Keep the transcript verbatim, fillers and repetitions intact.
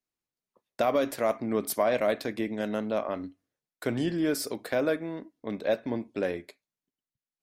Dabei traten nur zwei Reiter gegeneinander an: Cornelius O'Callaghan und Edmund Blake.